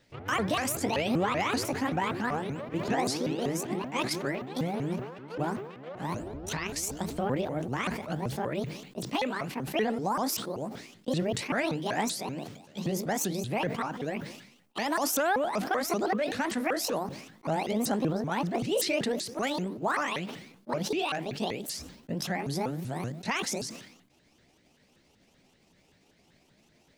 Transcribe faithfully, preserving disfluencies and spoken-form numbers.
Our guest today was asked to come back on because he is an expert in, well, uh, tax authority or lack of authority. It's Payman from Freedom Law School. He's a returning guest, and his message is very popular. And also, of course, a little bit controversial uh, in some people's minds, but he's here to explain why what he advocates in terms of uh, taxes